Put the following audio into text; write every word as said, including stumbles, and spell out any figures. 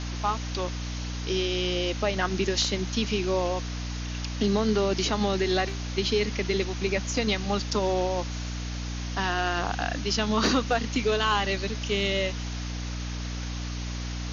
fatto, e poi in ambito scientifico il mondo, diciamo, della ricerca e delle pubblicazioni è molto eh, diciamo particolare, perché